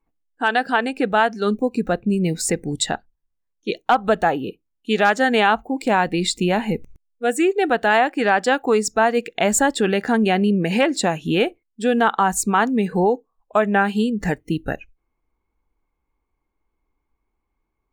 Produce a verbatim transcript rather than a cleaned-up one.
खाना खाने के बाद लोनपो की पत्नी ने उससे पूछा कि अब बताइए कि राजा ने आपको क्या आदेश दिया है। वजीर ने बताया कि राजा को इस बार एक ऐसा चुलेखांग यानी महल चाहिए जो ना आसमान में हो और ना ही धरती पर।